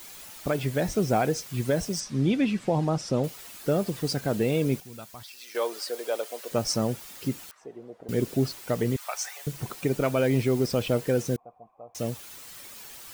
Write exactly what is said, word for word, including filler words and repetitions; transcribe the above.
para diversas áreas, diversos níveis de formação, tanto fosse acadêmico, da parte de jogos assim, ligado à computação, que seria o meu primeiro curso que eu acabei me fazendo, porque eu queria trabalhar em jogo, eu só achava que era ciência da computação.